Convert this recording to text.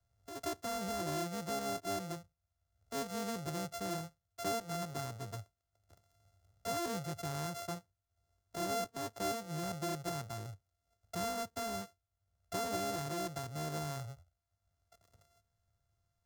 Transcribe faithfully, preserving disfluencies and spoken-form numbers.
Nkịta ahụ na-erigoro elu ijiri belata ya ka ọ na-agba abụba. Ka o rijuchara afọ, o wee kpọkuo enyi ya bụ ebe abalị ka ọ leta ya ka o wee ghara ịda n'ọrụ ahụ.